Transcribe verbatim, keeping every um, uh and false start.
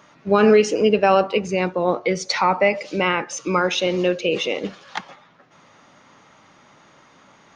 One recently developed example is Topic Maps Martian notation.